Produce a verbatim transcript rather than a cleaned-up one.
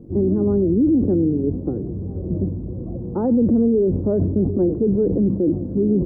And how long have you been coming to this park? I've been coming to this park since my kids were infants. We used